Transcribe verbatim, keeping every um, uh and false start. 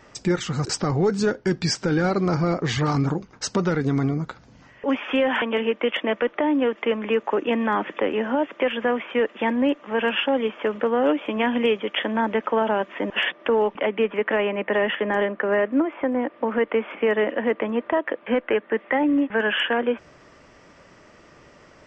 з першага стагоддзя эпісталярнага жанру. Спадарыня Манюнак. Усе энергетычныя пытанні, у тым ліку і нафта, і газ, перш за ўсё, яны вырашаліся ў Беларусі, нягледзячы на дэкларацыі, што абедзве краіны перайшлі на рынкавыя адносіны. У гэтай сферы гэта не так. Гэтыя пытанні вырашаліся